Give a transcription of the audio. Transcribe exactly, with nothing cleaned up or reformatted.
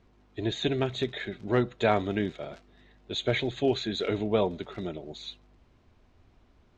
In a cinematic rope-down maneuver, the Special Forces overwhelmed the criminals.